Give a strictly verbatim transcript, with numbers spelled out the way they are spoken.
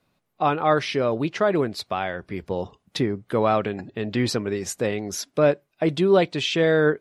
on our show, we try to inspire people to go out and, and do some of these things. But I do like to share